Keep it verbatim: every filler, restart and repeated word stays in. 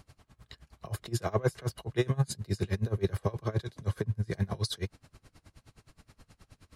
Auf diese Arbeitsplatzprobleme sind diese Länder weder vorbereitet, noch finden sie einen Ausweg.